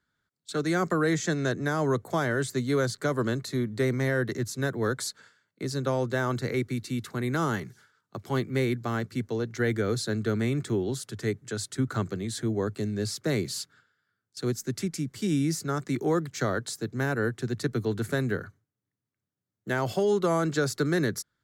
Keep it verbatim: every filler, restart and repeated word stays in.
So the operation that now requires the U S government to demerde its networks isn't all down to A P T twenty-nine, a point made by people at Dragos and Domain Tools, to take just two companies who work in this space. So it's the T T Ps, not the org charts, that matter to the typical defender. Now hold on just a minute.